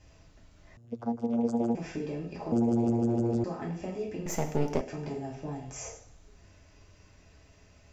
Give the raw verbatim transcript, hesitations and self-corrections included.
Freedom equality, so unfairly being separated from their loved ones.